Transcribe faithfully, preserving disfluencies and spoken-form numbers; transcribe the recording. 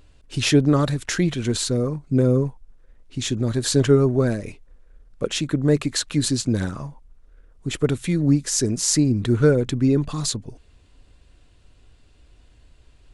He should not have treated her so, no, he should not have sent her away, but she could make excuses now, which but a few weeks since seemed to her to be impossible.